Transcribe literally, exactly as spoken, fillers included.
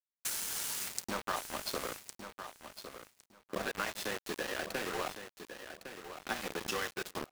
No problem whatsoever. No problem whatsoever. What a nice day today. I tell you what. I have enjoyed this one.